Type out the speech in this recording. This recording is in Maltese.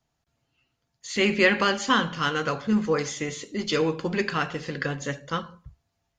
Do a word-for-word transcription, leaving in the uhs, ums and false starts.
Xavier Balzan tana dawk l-invoices li ġew ippubblikati fil-gazzetta.